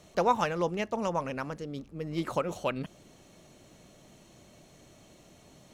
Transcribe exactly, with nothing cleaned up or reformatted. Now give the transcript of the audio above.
แต่ว่าหอยนางรมเนี่ยต้องระวังเลยนะมันจะมีมันมีขนขน